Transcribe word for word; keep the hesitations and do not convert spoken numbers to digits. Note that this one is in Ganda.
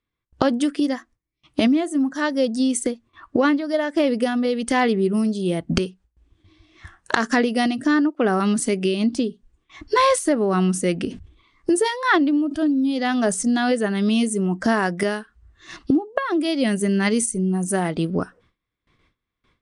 Ojjukira emyezi mukaaga egiyise wanjogerako ebigambo ebitaali birungi yadde. Akaliga ne kaanukula Wamusege nti, naye ssebo Wamusege, nze nga ndi muto nnyo era nga sinnaweza na myezi mukaaga. Mu bbanga eryo nze nali sinnazaalibwa.